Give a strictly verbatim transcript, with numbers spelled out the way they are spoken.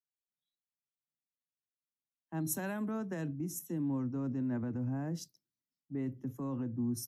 همسرم را در بیست مرداد نود و هشت به اتفاق دوست